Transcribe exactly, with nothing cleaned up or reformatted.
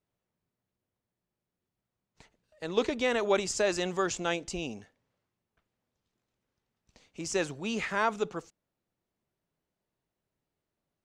And look again at what he says in verse nineteen. He says, we have the